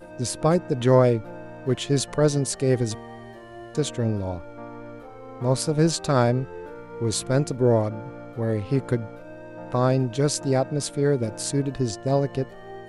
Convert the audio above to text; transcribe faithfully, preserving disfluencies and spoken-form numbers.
despite the joy which his presence gave his sister-in-law. Most of his time was spent abroad, where he could find just the atmosphere that suited his delicate